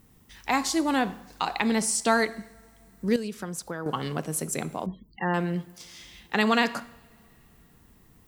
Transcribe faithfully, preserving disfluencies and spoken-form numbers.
I actually want to, I'm going to start really from square one with this example. Um, and I want to